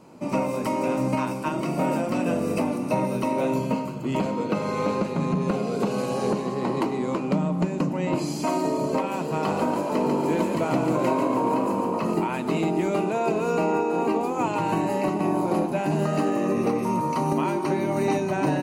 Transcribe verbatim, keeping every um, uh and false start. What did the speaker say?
I need your love, or I will die. My very life.